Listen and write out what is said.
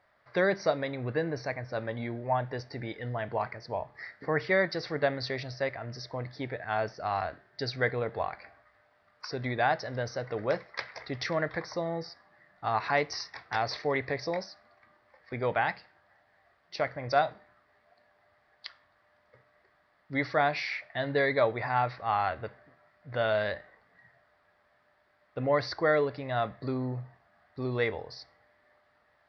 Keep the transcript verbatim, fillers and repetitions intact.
third submenu, within the second submenu, you want this to be inline block as well. For here, just for demonstration's sake, I'm just going to keep it as uh, just regular block. So do that, and then set the width to two hundred pixels, uh, height as forty pixels. If we go back, check things out, refresh, and there you go. We have uh, the the the more square looking uh, blue blue labels.